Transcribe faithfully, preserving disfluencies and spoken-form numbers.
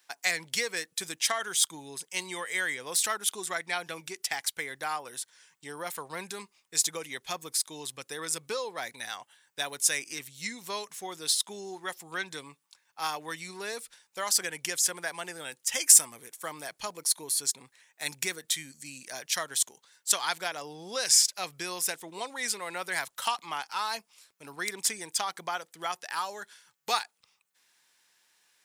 and give it to the charter schools in your area. Those charter schools right now don't get taxpayer dollars. Your referendum is to go to your public schools, but there is a bill right now that would say if you vote for the school referendum uh, where you live, they're also going to give some of that money. They're going to take some of it from that public school system and give it to the uh, charter school. So I've got a list of bills that for one reason or another have caught my eye. I'm going to read them to you and talk about it throughout the hour. But